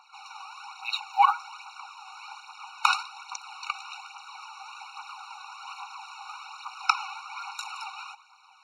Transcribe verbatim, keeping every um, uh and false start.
Need some water.